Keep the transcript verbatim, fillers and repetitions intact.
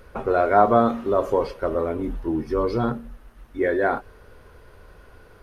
Aplegava la fosca de la nit plujosa, i allà